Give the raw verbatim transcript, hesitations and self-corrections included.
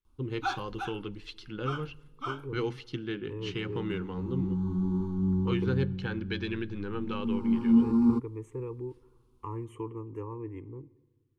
Hep sağda solda bir fikirler var ve o fikirleri şey yapamıyorum, anladın mı? O yüzden hep kendi bedenimi dinlemem daha doğru geliyor bana. Kanka mesela bu aynı sorudan devam edeyim ben.